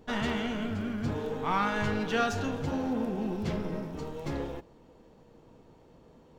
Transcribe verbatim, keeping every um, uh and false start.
I'm just a fool.